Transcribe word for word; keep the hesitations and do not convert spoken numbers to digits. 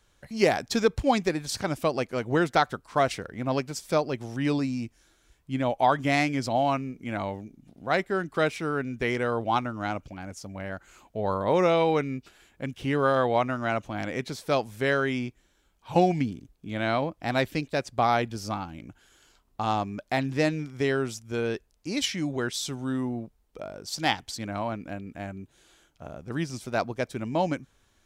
Yeah, to the point that it just kind of felt like, like, where's Doctor Crusher? You know, like, this felt like really, you know, our gang is on, you know, Riker and Crusher and Data are wandering around a planet somewhere, or Odo and, and Kira are wandering around a planet. It just felt very homey, you know, and I think that's by design. Um, and then there's the issue where Saru uh, snaps, you know, and, and, and uh, the reasons for that we'll get to in a moment.